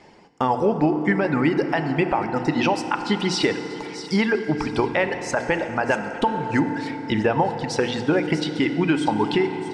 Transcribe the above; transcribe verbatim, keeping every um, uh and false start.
Un robot humanoïde animé par une intelligence artificielle. Il, ou plutôt elle, s'appelle Madame Tang Yu. Évidemment, qu'il s'agisse de la critiquer ou de s'en moquer,